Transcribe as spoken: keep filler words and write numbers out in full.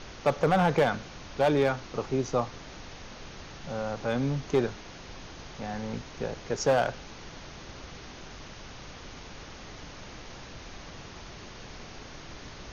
طب تمنها كام؟ غالية رخيصة؟ آه فاهمني كده يعني كسعر.